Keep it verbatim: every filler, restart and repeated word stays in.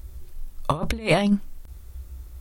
oplæring